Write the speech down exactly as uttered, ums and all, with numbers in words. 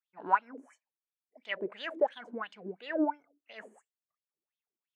Der Begriff der Transformation ist